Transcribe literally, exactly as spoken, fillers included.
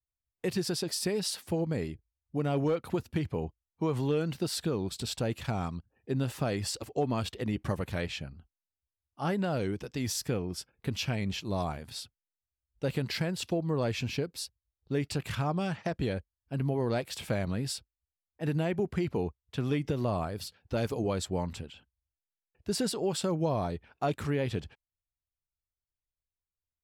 It is a success for me when I work with people who have learned the skills to stay calm in the face of almost any provocation. I know that these skills can change lives. They can transform relationships, lead to calmer, happier, and more relaxed families, and enable people to lead the lives they've always wanted. This is also why I created